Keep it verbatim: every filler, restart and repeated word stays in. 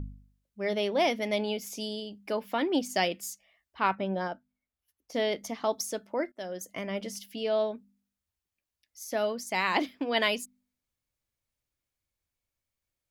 where they live. And then you see GoFundMe sites popping up to, to help support those. And I just feel so sad when I